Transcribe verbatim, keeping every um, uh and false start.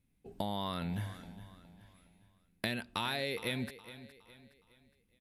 on, and I am